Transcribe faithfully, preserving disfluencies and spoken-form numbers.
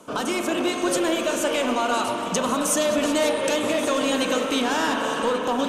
अजी फिर भी कुछ नहीं कर सके हमारा, जब हमसे भिड़ने कई कई टोलियां निकलती हैं और पहुंच